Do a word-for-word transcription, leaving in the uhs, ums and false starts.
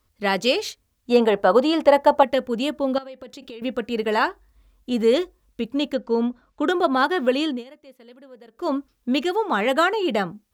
ராஜேஷ், எங்கள் பகுதியில் திறக்கப்பட்ட புதிய பூங்காவைப் பற்றி கேள்விப்பட்டீர்களா? இது பிக்னிக்குக்கும் குடும்பமாக வெளியில் நேரத்தை செலவிடுவதற்கும் மிகவும் அழகான இடம்.